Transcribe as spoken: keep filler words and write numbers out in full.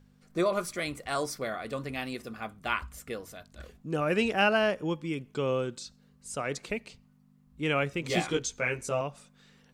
They all have strengths elsewhere. I don't think any of them have that skill set, though. No, I think Ella would be a good sidekick. You know, I think yeah. she's good to bounce off.